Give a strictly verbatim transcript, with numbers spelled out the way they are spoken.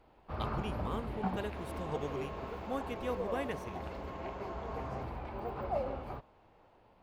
আপুনি ইমান সোনকালে সুস্থ হ'ব বুলি মই কেতিয়াও ভবাই নাছিলোঁ।